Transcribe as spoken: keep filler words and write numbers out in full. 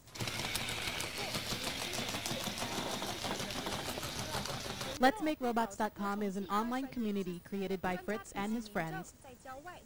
Let's Make Robots dot com is an online community created by Fritz and his friends.